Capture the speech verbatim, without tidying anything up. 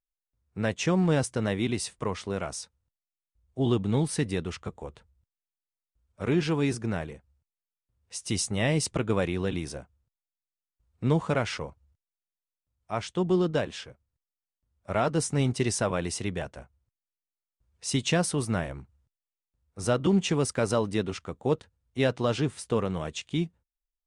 На чем мы остановились в прошлый раз? Улыбнулся дедушка-кот. Рыжего изгнали. Стесняясь, проговорила Лиза. Ну хорошо. А что было дальше? Радостно интересовались ребята. Сейчас узнаем. Задумчиво сказал дедушка-кот и, отложив в сторону очки,